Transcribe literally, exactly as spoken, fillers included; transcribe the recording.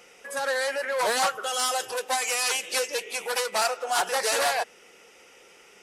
ನಾಲ್ಕು ರೂಪಾಯಿಗೆ ಐದು ಕೆಜಿ ಅಕ್ಕಿ ಕೊಡಿ ಭಾರತ ಮಾತೆ.